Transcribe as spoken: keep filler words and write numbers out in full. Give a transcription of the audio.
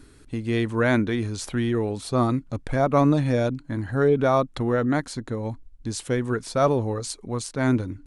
He gave Randy, his three-year-old son, a pat on the head and hurried out to where Mexico, his favorite saddle horse, was standing.